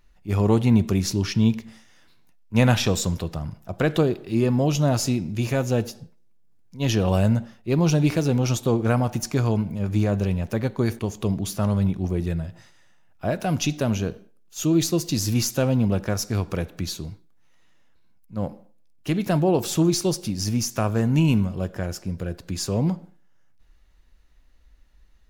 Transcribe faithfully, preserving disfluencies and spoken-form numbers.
jeho rodinný príslušník. Nenašiel som to tam. A preto je možné asi vychádzať, nie že len, je možné vychádzať možno z toho gramatického vyjadrenia, tak ako je to v tom ustanovení uvedené. A ja tam čítam, že v súvislosti s vystavením lekárskeho predpisu. No, keby tam bolo v súvislosti s vystaveným lekárskym predpisom,